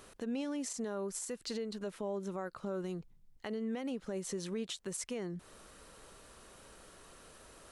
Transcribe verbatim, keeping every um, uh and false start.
The mealy snow sifted into the folds of our clothing, and in many places reached the skin.